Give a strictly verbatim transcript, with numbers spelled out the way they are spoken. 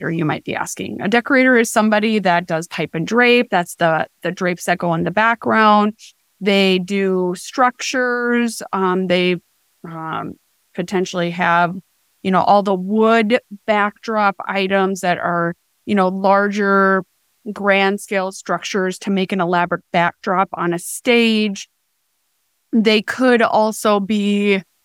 Or you might be asking. A decorator is somebody that does pipe and drape. That's the, the drapes that go in the background. They do structures. Um, they um, potentially have, you know, all the wood backdrop items that are, you know, larger, grand scale structures to make an elaborate backdrop on a stage. They could also be